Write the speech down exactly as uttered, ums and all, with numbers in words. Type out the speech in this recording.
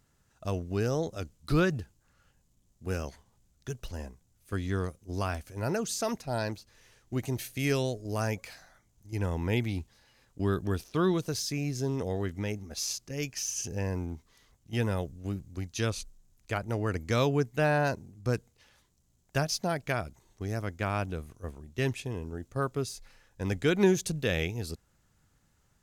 a will, a good will, good plan for your life. And I know sometimes we can feel like, you know, maybe we're we're through with a season, or we've made mistakes, and, you know, we we just got nowhere to go with that. But that's not God. We have a God of, of redemption and repurpose. And the good news today is